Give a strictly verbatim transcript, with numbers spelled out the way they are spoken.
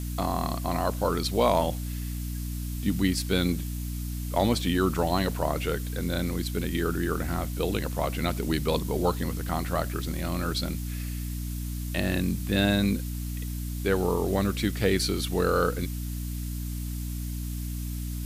uh, on our part as well. We spend almost a year drawing a project, and then we spend a year to a year and a half building a project. Not that we build it, but working with the contractors and the owners. And and then there were one or two cases where an